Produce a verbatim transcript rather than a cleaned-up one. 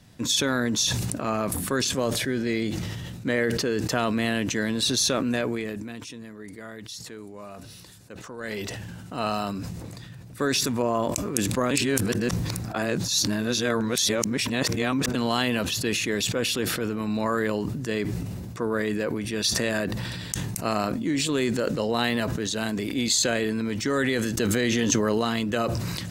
Concerns, uh, first of all, through the mayor to the town manager, and this is something that we had mentioned in regards to uh, the parade. Um, First of all, it was in lineups this year, especially for the Memorial Day parade that we just had. Uh, usually the, the lineup is on the east side, and the majority of the divisions were lined up